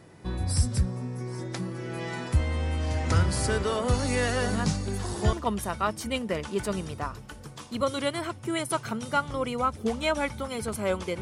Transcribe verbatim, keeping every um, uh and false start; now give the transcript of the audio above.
소환 검사가 진행될 예정입니다. 이번 우려는 학교에서 감각놀이와 공예 활동에서 사용되는